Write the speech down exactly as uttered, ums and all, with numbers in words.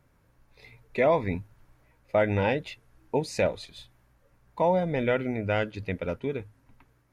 Kelvin, Fahrenheit ou Celsius? Qual é a melhor unidade de temperatura?